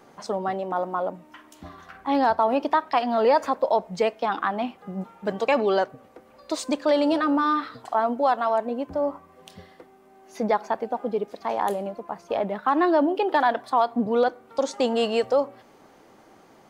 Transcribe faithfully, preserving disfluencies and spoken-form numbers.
pas rumah nih malam-malam. Eh nggak taunya kita kayak ngelihat satu objek yang aneh, bentuknya bulat, terus dikelilingin sama lampu warna-warni gitu. Sejak saat itu aku jadi percaya alien itu pasti ada, karena nggak mungkin kan ada pesawat bulat terus tinggi gitu.